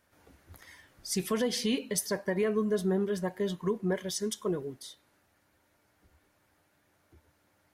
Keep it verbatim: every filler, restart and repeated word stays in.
Si fos així, es tractaria d'un dels membres d'aquest grup més recents coneguts.